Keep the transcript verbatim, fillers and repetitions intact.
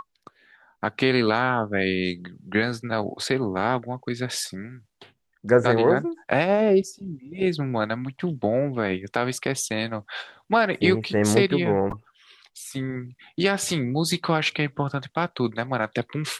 Aquele lá, velho, Guns, N' sei lá, alguma coisa assim. Guns Tá N' ligado? Roses? É, esse mesmo, mano. É muito bom, velho. Eu tava esquecendo. Mano, e o Sim, que sim, que muito seria? bom. Sim. E assim, música eu acho que é importante pra tudo, né, mano? Até pra um,